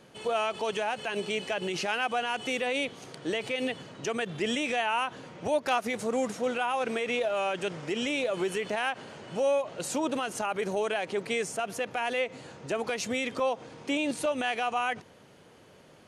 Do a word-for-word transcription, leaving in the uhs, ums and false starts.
को जो है तनकीद का निशाना बनाती रही, लेकिन जो मैं दिल्ली गया वो काफ़ी फ्रूटफुल रहा और मेरी जो दिल्ली विज़िट है वो सूदमंद साबित हो रहा है, क्योंकि सबसे पहले जम्मू कश्मीर को तीन सौ मेगावाट